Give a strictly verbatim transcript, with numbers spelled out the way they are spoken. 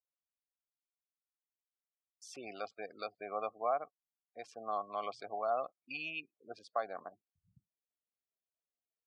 Sí, los de, los de God of War, ese no, no los he jugado. Y los Spider-Man.